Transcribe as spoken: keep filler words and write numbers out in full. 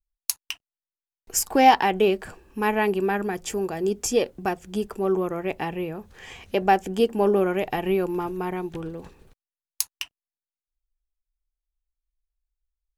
Square adek mar rangi mar machunga nitie bath gik moluorore ariyo e bath gik moluorore ariyo ma marambulu.